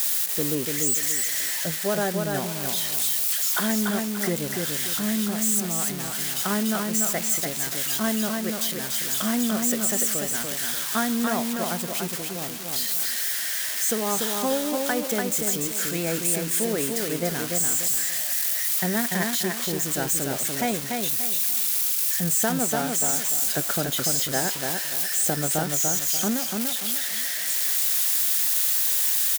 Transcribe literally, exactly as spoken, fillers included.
beliefs of what I'm not. I'm not good enough. I'm not smart enough. I'm not respected enough. I'm not rich enough. I'm not successful enough. I'm not what other people want. So our whole identity creates a void within us, and that actually causes us a lot of pain. And some of us are conscious of that, some of us are not.